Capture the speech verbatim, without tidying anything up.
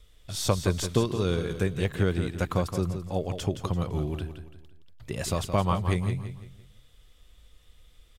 som den stod, øh, den jeg kørte i, der kostede den over to komma otte. Det er altså også bare mange penge, ikke?